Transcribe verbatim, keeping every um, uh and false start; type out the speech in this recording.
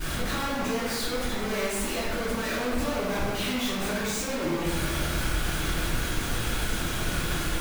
The time gets swift when I see echo of my own thought of applications that are similar.